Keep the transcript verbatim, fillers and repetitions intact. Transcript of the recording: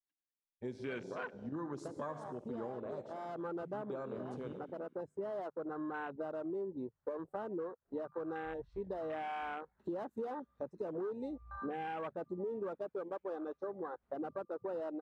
It's just you're responsible for your own actions. Mwanadamu makaratasi haya yako na madhara mengi. Kwa mfano yako na shida ya kiafya katika mwili, na wakati mwingi wakati ambapo yanachomwa yanapata kuwa